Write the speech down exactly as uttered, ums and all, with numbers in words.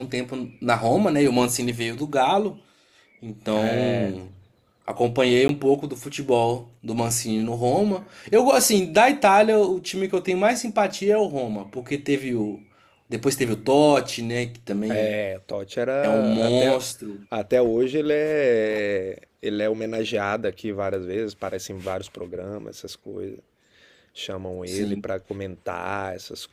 um tempo na Roma, né? E o Mancini veio do Galo. É, Então, acompanhei um pouco do futebol do Mancini no Roma. Eu, go- assim, da Itália, o time que eu tenho mais simpatia é o Roma, porque teve o. Depois teve o Totti, né? Que também é, o Totti é um era até, monstro. até hoje ele é ele é homenageado aqui várias vezes, aparece em vários programas, essas coisas. Chamam ele Sim. para comentar essas